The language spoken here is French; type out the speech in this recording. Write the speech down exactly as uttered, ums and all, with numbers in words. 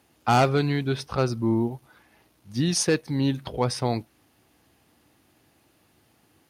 Avenue de Strasbourg, dix-sept mille trois cents